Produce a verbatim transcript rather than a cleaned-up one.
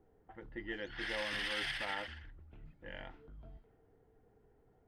to get it to go in reverse fast. Yeah.